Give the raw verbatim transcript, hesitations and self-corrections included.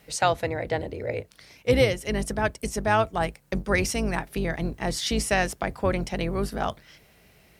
yourself and your identity, right? It is. And it's about, it's about like embracing that fear. And as she says, by quoting Teddy Roosevelt,